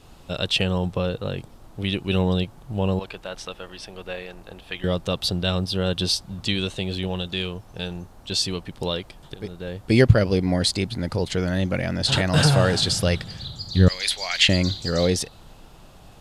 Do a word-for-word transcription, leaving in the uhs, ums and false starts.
a channel, but like we we don't really want to look at that stuff every single day and, and figure out the ups and downs. Or just do the things you want to do and just see what people like at the end of the day. But you're probably more steeped in the culture than anybody on this channel, as far as just like you're always watching, you're always